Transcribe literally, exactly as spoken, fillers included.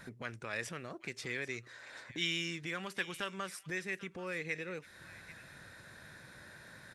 En cuanto a eso, ¿no? Qué chévere. Y digamos, ¿te gusta más de ese tipo de género?